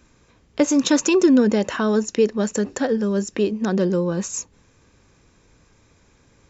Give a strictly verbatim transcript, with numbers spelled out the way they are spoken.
It's interesting to note that Tower's bid was the third lowest bid, not the lowest.